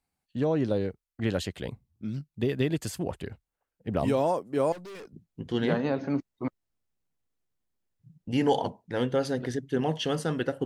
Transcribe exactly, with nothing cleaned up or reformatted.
Jag gillar ju grilla kyckling. Mm. Det, det är lite svårt ju. Ibland. Ja, ja. Det... يعني ألفين. دي نقط لو انت مثلا كسبت الماتش مثلا بتاخد